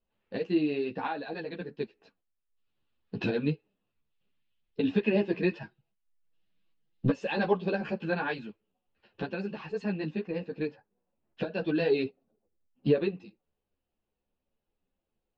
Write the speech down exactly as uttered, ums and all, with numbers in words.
قالت لي تعالى انا اللي اجيب لك التيكت. انت فاهمني؟ الفكره هي فكرتها، بس انا برضو في الاخر خدت اللي انا عايزه. فانت لازم تحسسها ان الفكره هي فكرتها. فانت هتقول لها ايه؟ يا بنتي